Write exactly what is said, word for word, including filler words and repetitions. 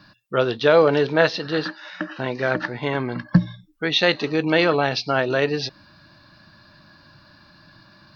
Brother Joe and his messages. Thank God for him, and appreciate the good meal last night, ladies.